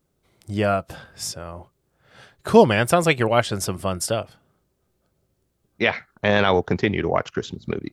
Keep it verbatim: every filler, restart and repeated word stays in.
Yup. So cool, man. Sounds like you're watching some fun stuff. Yeah, and I will continue to watch Christmas movies.